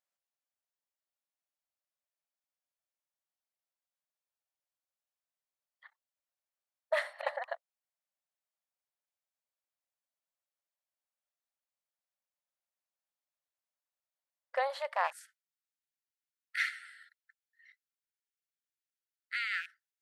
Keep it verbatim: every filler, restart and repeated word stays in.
Cães de caça. É.